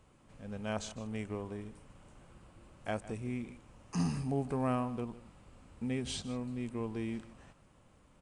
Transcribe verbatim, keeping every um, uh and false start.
in the National Negro League. After he moved around the National Negro League,